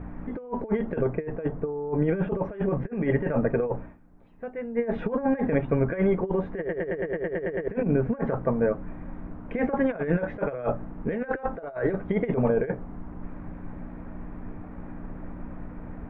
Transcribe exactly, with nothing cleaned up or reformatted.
と小切手と携帯と身分証と財布を全部入れてたんだけど、喫茶店で商談相手の人迎えに行こうとして全部盗まれちゃったんだよ。警察には連絡したから、連絡あったらよく聞いていてもらえる？